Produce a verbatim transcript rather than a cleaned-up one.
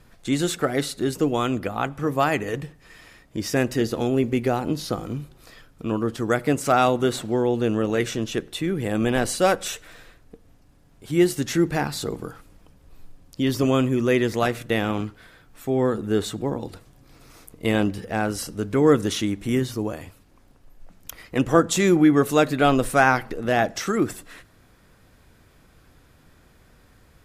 Jesus Christ is the one God provided. He sent his only begotten Son in order to reconcile this world in relationship to him. And as such, he is the true Passover. He is the one who laid his life down for this world. And as the door of the sheep, he is the way. In part two, we reflected on the fact that truth